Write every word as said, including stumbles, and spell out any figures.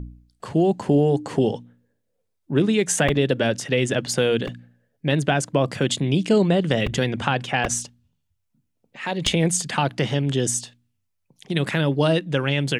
Cool, cool, cool. Really excited about today's episode. Men's basketball coach Niko Medved joined the podcast. Had a chance to talk to him just, you know, kind of what the Rams are